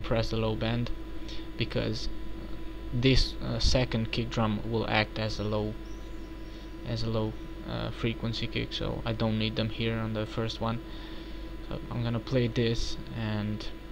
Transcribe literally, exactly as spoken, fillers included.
press the low band, because this uh, second kick drum will act as a low as a low uh, frequency kick, so I don't need them here on the first one. So I'm gonna play this, and